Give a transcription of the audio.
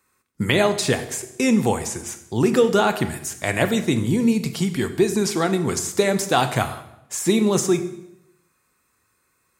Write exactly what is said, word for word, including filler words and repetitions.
Mail checks, invoices, legal documents, and everything you need to keep your business running with Stamps dot com. Seamlessly